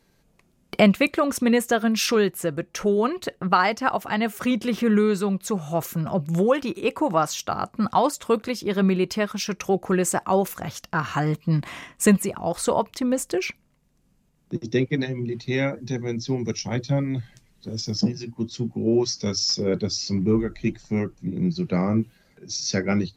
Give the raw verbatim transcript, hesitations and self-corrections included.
Entwicklungsministerin Schulze betont, weiter auf eine friedliche Lösung zu hoffen, obwohl die ECOWAS-Staaten ausdrücklich ihre militärische Drohkulisse aufrechterhalten. Sind Sie auch so optimistisch? Ich denke, eine Militärintervention wird scheitern. Da ist das Risiko zu groß, dass das zum Bürgerkrieg wirkt wie im Sudan. Es ist ja gar nicht